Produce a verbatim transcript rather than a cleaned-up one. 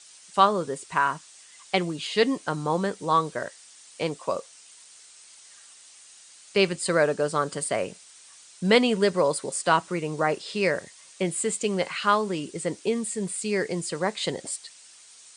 follow this path, and we shouldn't a moment longer, end quote. David Sirota goes on to say, many liberals will stop reading right here, insisting that Howley is an insincere insurrectionist.